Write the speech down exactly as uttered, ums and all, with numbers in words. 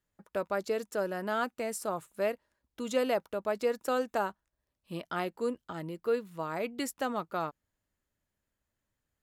लॅपटॉपाचेर चलना तें सॉफ्टवॅर तुज्या लॅपटॉपाचेर चलता हें आयकून आनीकय वायट दिसता म्हाका.